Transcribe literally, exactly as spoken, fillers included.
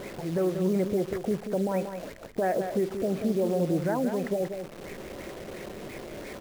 those lunatic kids também que estão tudo ao longo dos anos, em que